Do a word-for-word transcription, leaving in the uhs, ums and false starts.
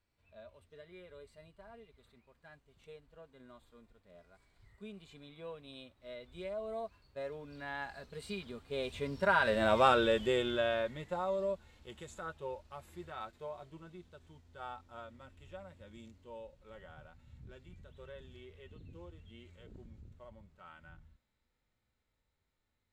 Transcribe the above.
eh, ospedaliero e sanitario di questo importante centro del nostro entroterra. quindici milioni eh, di euro per un eh, presidio che è centrale nella valle del Metauro e che è stato affidato ad una ditta tutta eh, marchigiana che ha vinto la gara, la ditta Torelli e Dottori di eh, Pamontana.